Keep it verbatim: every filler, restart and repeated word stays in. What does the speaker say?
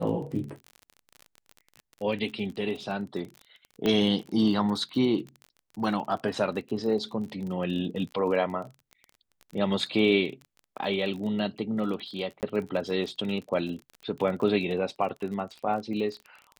topic. Oye, qué interesante. Eh, y digamos que, bueno, a pesar de que se descontinuó el, el programa, digamos que hay alguna tecnología que reemplace esto en el cual se puedan conseguir esas partes más fáciles